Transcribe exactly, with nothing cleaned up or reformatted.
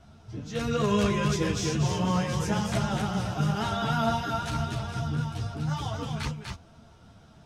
جلوی چشمای تمام